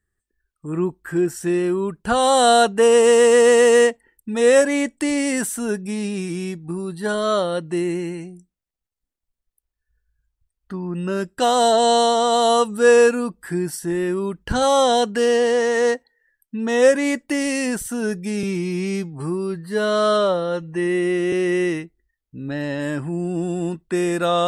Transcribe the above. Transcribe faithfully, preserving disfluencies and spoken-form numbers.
रुख से उठा दे मेरी तीसगी बुझा दे, तू नकाबे रुख से उठा दे मेरी तीसगी बुझा दे। मैं हूँ तेरा